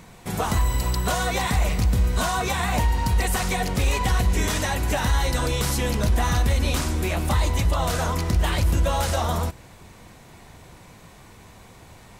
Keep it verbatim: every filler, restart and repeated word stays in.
Oh yeah, oh yeah 手叫びたくなるくらいの一瞬のために We are fighting for life goes on